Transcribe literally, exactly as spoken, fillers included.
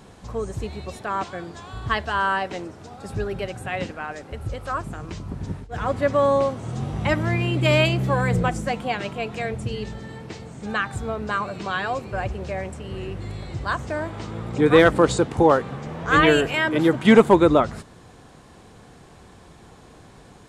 cool to see people stop and high five and just really get excited about it. It's, it's awesome. I'll dribble every day for as much as I can. I can't guarantee maximum amount of miles, but I can guarantee laughter. You're there for support and your, and your beautiful good looks.